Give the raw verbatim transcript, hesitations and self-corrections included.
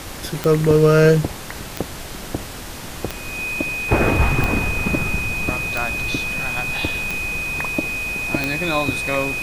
Super, bye bye. Rob died to strap. I mean, they can all just go